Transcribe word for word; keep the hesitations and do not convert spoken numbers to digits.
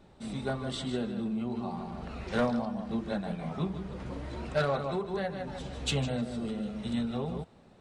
Figa Mashia Lumioha, Roma, Dutan, and Edo, Dutan, Chinas, in Yellow,